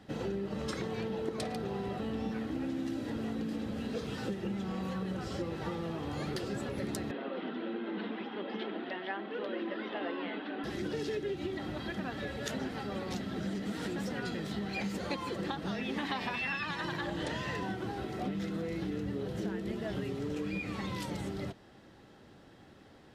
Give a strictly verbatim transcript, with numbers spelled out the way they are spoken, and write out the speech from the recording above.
刚刚做了一个测验，他好厉害呀！转那个